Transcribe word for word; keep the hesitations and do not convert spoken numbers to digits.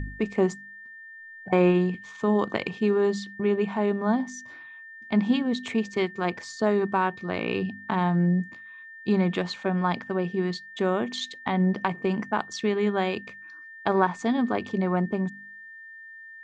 because they thought that he was really homeless, and he was treated like so badly, um, you know, just from like the way he was judged. And I think that's really like a lesson of like, you know, when things